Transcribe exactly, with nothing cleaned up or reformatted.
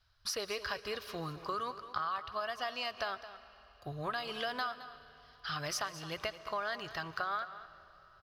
सेवे खातीर फोन करूंक आठ वरां जालीं आतां, कोण आयिल्लो ना. हांवें सांगिल्लें तें कळ्ळां न्ही तांकां.